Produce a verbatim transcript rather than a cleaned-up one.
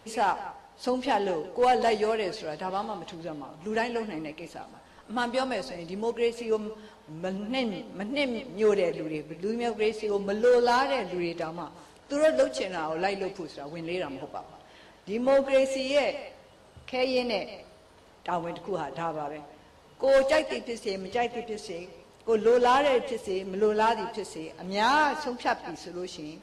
Sa song Pialo, go like your restaurant, Tabama Matuzama, Ludain Lone Nekisama. Mambiome, democracy, Manem, Manem, Yore, Luri, Lumia Gracie, Malola, Luri Dama, Tura Lucena, Lilo Pusa, when Liram Hopa. Democracy, Kayene, Tawent Kuha, Tabare. Go Jati Pisse, Majati Pisse, go Lolare Pisse, Meloladi Pisse, Amia, some chapty solution.